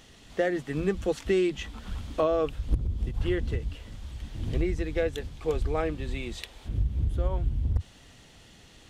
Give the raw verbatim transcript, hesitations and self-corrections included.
That is the nymphal stage of the deer tick. And these are the guys that cause Lyme disease. So